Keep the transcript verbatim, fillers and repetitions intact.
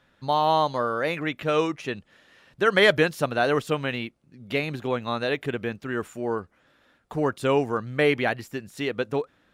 mom or angry coach, and there may have been some of that. There were so many games going on that it could have been three or four courts over. Maybe I just didn't see it. But the